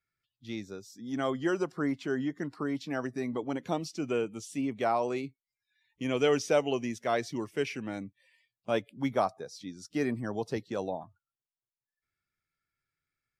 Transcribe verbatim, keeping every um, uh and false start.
Jesus. You know, you're the preacher, you can preach and everything, but when it comes to the, the Sea of Galilee, you know, there were several of these guys who were fishermen. Like, we got this, Jesus. Get in here, we'll take you along.